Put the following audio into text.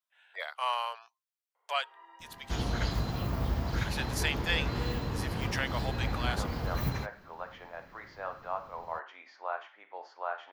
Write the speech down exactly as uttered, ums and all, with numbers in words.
Yeah. Um, but it's because I said the same thing as if you drank a whole big glass of water. Protect collection at freesound dot org slash people slash